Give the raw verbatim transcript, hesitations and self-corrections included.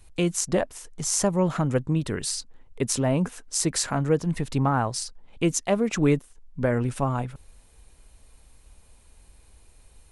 Its depth is several hundred meters, its length six hundred fifty miles, its average width barely five.